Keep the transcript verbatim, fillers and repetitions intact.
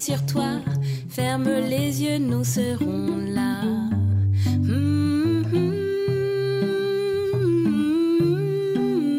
Sur toi, ferme les yeux, nous serons là. Mmh.